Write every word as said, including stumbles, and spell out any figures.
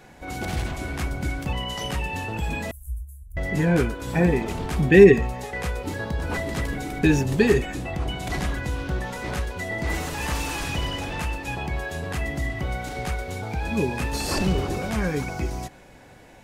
Yo, hey, big. It's big. Oh, so laggy.